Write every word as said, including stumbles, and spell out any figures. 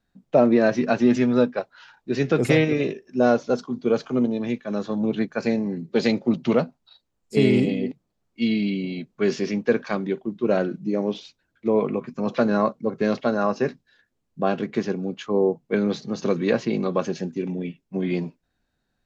También así, así decimos acá. Yo siento Exacto. que las, las culturas colombianas y mexicanas son muy ricas en, pues, en cultura, Sí, eh, y pues ese intercambio cultural, digamos, lo, lo que estamos planeado, lo que tenemos planeado hacer va a enriquecer mucho, pues, nues- nuestras vidas y nos va a hacer sentir muy, muy bien.